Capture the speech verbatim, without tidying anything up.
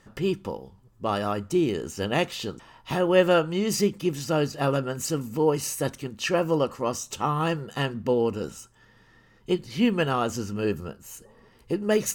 people, by ideas and actions. However, music gives those elements a voice that can travel across time and borders. It humanises movements. It makes